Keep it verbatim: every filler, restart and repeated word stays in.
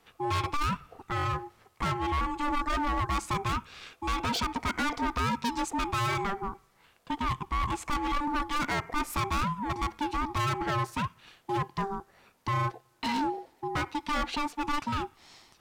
नर्दा काव्यांश जो होगा वो होगा सदा। नर्दा शब्द का अर्थ होता है कि जिसमें दया न हो, ठीक है। तो इसका विलोम हो गया आपका सदा, मतलब कि जो दया भाव से युक्त हो। तो बाकी के ऑप्शंस में देख लें।